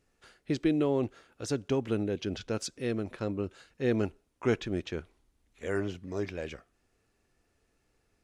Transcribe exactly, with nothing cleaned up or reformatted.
He's been known as a Dublin legend. That's Eamon Campbell. Eamon, great to meet you. Kieran, it's my pleasure.